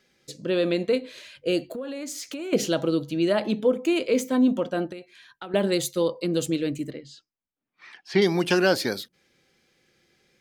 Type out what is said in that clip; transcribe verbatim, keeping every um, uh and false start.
brevemente, eh, ¿cuál es, qué es la productividad y por qué es tan importante hablar de esto en dos mil veintitrés? Sí, muchas gracias.